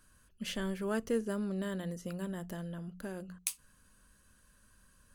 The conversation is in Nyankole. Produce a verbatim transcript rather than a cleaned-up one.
mushanju waatezamu munaana nizinga n'ataano na mukaaga